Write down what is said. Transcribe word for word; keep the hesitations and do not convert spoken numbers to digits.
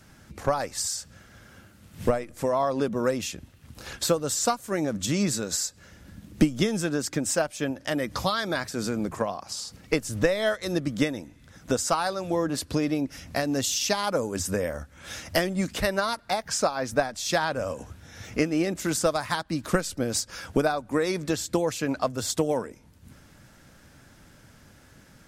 price, right, for our liberation. So the suffering of Jesus begins at his conception and it climaxes in the cross. It's there in the beginning. The silent word is pleading and the shadow is there. And you cannot excise that shadow in the interest of a happy Christmas without grave distortion of the story.